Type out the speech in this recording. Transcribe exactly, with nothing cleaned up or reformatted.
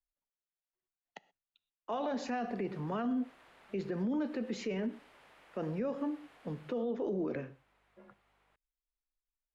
Alle saterdeitemoarn is de mûne te besjen fan njoggen oant tolve oere.